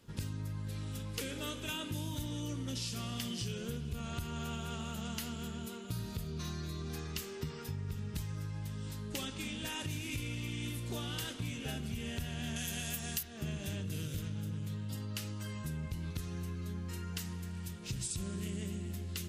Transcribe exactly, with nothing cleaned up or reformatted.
que notre amour ne change pas. Quoi qu'il arrive, quoi qu'il advienne, je serai